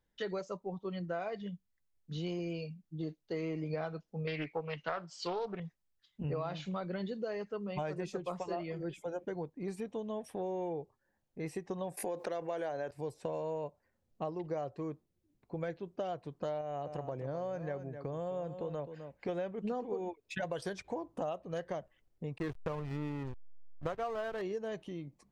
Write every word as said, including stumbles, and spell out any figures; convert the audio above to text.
chegou essa oportunidade de, de ter ligado comigo e comentado sobre, uhum. eu acho uma grande ideia também. Mas deixa eu te falar, eu vou te fazer a pergunta. E se tu não for, e se tu não for trabalhar, né? Tu for só alugar, tu, como é que tu tá? Tu tá, tá trabalhando em algum, em algum canto, canto ou não? Ou não? Porque eu lembro que não, tu por... tinha bastante contato, né, cara? Em questão de da galera aí, né? Que